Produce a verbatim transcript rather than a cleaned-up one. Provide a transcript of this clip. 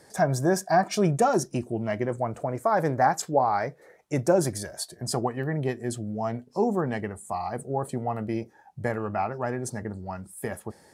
times this actually does equal negative one hundred twenty-five, and that's why it does exist. And so what you're going to get is one over negative five, or if you want to be better about it, write it as negative one fifth.